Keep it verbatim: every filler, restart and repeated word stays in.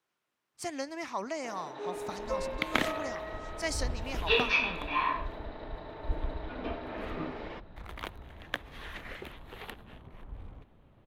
在人那边好累哦，好烦哦，什么东西都做不了。在神里面好棒。